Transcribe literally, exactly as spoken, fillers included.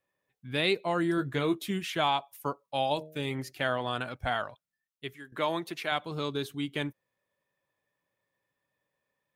They are your go-to shop for all things Carolina apparel. If you're going to Chapel Hill this weekend,